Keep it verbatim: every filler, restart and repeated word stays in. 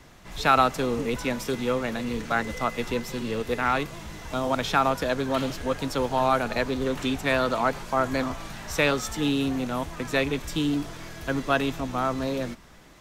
Shout out to A T M Studio and then you buy the top A T M Studio. Then I uh, want to shout out to everyone who's working so hard on every little detail, the art department, sales team, you know, executive team, everybody from Barme and